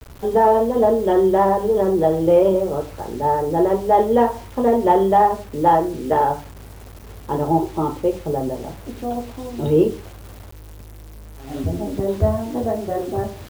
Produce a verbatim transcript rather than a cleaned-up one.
La la la la la la la la la la la la la la la la la. Alors on reprend après la la la. Oui.